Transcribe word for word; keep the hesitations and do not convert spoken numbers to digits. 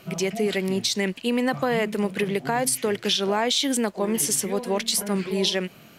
где-то ироничны. Именно поэтому привлекают столько желающих знакомиться с его творчеством ближе.